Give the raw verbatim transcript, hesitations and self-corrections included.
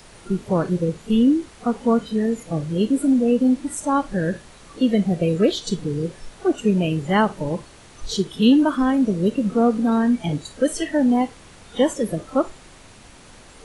before either king or courtiers or ladies-in-waiting could stop her, even had they wished to do it, which remains doubtful. She came behind the wicked Grognon and twisted her neck just as a cook